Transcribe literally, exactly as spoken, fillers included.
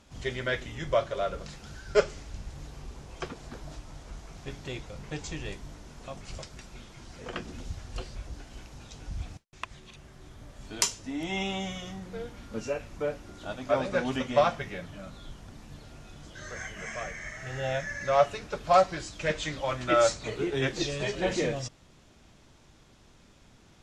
Can you make a U-buckle out of it? Bit deeper, bit too deep. Up, up. Fifteen. Was that? But I think, I think that was the again. pipe again. Yeah. The pipe. Yeah. No, I think the pipe is catching on. Uh, it's, it's, it's, it's, it's, it's,